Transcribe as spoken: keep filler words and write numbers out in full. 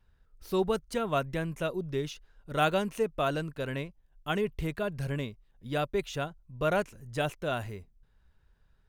सोबतच्या वाद्यांचा उद्देश रागांचे पालन करणे आणि ठेका धरणे यापेक्षा बराच जास्त आहे.